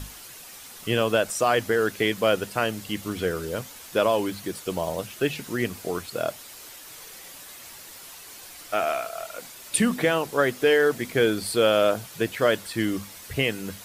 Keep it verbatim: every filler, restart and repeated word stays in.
you know, that side barricade by the timekeeper's area. That always gets demolished. They should reinforce that. Uh, two count right there because uh, they tried to pin